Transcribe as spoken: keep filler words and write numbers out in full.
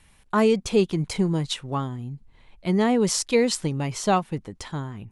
I had taken too much wine, and I was scarcely myself at the time.